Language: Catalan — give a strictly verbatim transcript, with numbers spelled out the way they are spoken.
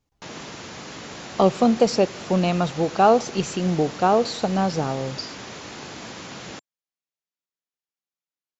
El fon té set fonemes vocals i cinc vocals nasals.